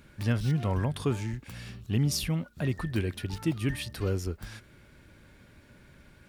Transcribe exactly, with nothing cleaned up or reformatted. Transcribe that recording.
Bienvenue dans l'Entrevue, l'émission à l'écoute de l'actualité dieulefiitoise.